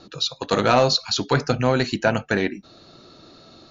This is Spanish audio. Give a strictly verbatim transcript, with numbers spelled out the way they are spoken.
otorgados a supuestos nobles gitanos peregrinos.